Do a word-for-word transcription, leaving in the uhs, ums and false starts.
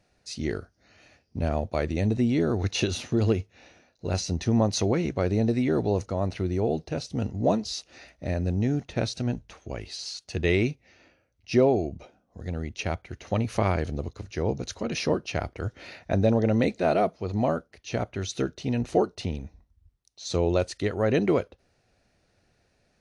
this year. Now, by the end of the year, which is really less than two months away, by the end of the year, we'll have gone through the Old Testament once and the New Testament twice. Today, Job. We're going to read chapter twenty-five in the book of Job. It's quite a short chapter. And then we're going to make that up with Mark chapters thirteen and fourteen. So let's get right into it.